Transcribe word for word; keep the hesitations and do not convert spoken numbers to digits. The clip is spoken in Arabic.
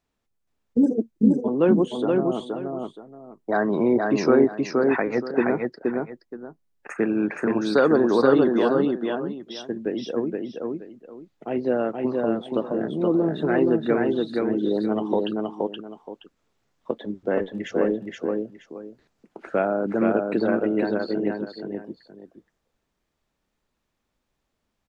والله بص انا يعني ايه، في شويه حاجات كده في ال- في المستقبل القريب يعني، مش في البعيد قوي. عايزه اكون خلصتها يعني. والله مثلا عايزه اتجوز السنه دي، لان انا خاطب خاطب بقالي شويه. فده مركز عليه يعني السنه دي.